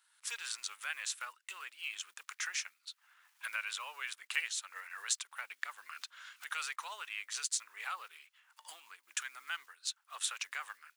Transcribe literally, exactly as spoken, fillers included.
Citizens of Venice felt ill at ease with the patricians, and that is always the case under an aristocratic government, because equality exists in reality only between the members of such a government.